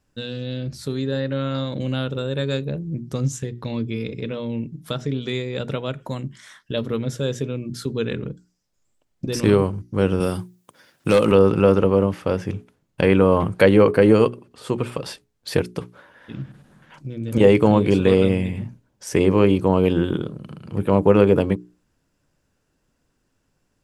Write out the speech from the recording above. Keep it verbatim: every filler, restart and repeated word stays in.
eh, su vida era una verdadera caca, entonces como que era un- fácil de atrapar con la promesa de ser un superhéroe, de Sí, nuevo. bo, verdad. Lo, lo, lo atraparon fácil. Ahí lo cayó, cayó súper fácil, ¿cierto? Sí, Y ahí literal, como cayó que súper blandito. le... Sí, pues, y como que el... Porque me acuerdo que también